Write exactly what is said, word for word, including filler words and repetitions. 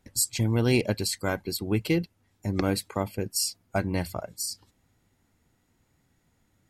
generally are described as wicked, and most prophets are Nephites.